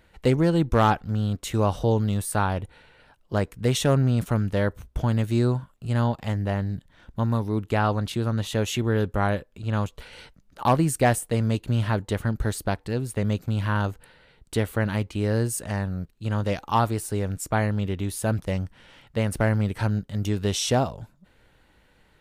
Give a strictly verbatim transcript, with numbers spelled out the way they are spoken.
they really brought me to a whole new side. Like, they showed me from their point of view, you know, and then Momo Rude Gal, when she was on the show, she really brought it, you know, all these guests, they make me have different perspectives. They make me have different ideas, and, you know, they obviously inspire me to do something. They inspire me to come and do this show.